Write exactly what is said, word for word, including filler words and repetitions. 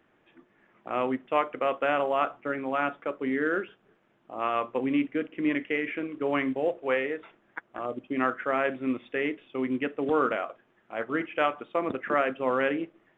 Uh, we've talked about that a lot during the last couple of years, uh, but we need good communication going both ways uh, between our tribes and the states so we can get the word out. I've reached out to some of the tribes already